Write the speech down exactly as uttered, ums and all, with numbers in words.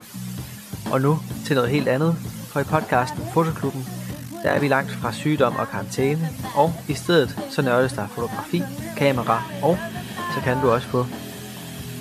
Og nu til noget helt andet, for i podcasten Fotoklubben, der er vi langt fra sygdom og karantæne, og i stedet så nørdes der fotografi, kamera, og så kan du også få